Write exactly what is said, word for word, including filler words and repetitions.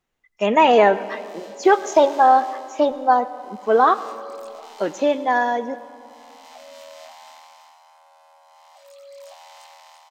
Cái này, ờ, trước xem, ơ, xem, ơ, vlog ở trên, ơ, You